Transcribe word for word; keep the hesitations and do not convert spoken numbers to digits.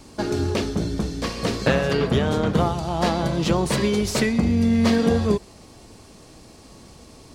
Elle viendra, j'en suis sûr.